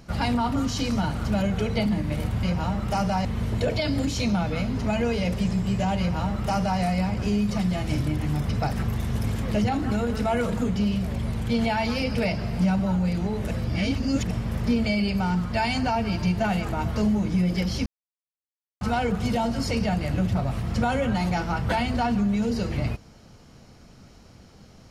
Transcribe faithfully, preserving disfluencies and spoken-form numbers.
ခိုင်မာမှုရှိမှကျမတို့တိုးတက်နိုင်မယ်ဒီဟာတာတာတိုးတက်မှုရှိမှပဲကျမတို့ရဲ့ပြည်သူပြည်သားတွေဟာတာတာရရအေးချမ်းချမ်းနဲ့နေနိုင်မှာဖြစ်ပါတယ်ဒါကြောင့်မလို့ကျမတို့အခုဒီပညာရေးအတွက်ရန်ပုံငွေကိုပြည်နယ်တွေမှာတိုင်းရင်းသားတွေဒေသတွေမှာသုံးဖို့ရည်ရွယ်ချက်ရှိကျမတို့ပြည်ထောင်စုစိတ်ဓာတ်နဲ့လှုပ်ထားပါကျမတို့နိုင်ငံဟာတိုင်းရင်းသားလူမျိုးစုံနဲ့